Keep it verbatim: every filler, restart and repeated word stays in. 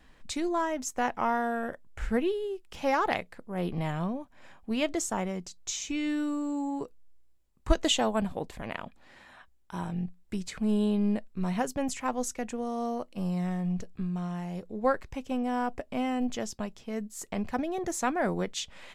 two lives that are pretty chaotic right now, we have decided to put the show on hold for now. Um, between my husband's travel schedule and my work picking up and just my kids and coming into summer, which